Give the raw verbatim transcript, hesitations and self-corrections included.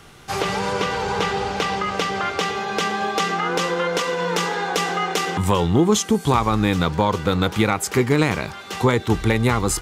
Вълнуващо плаване на борда на пиратска галера, което пленява с